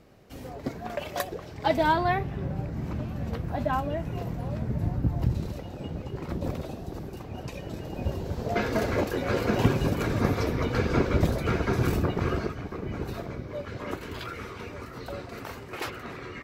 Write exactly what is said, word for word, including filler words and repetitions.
A dollar. A dollar.